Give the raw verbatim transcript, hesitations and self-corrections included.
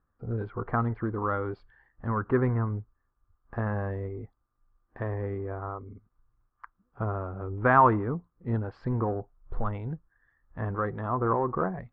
as we're counting through the rows, and we're giving them a, a um, uh, value in a single plane, and right now they're all gray.